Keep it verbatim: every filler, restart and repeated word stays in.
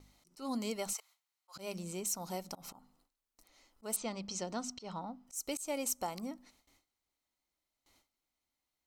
tourner vers ses rêves pour réaliser son rêve d'enfant. Voici un épisode inspirant, spécial Espagne,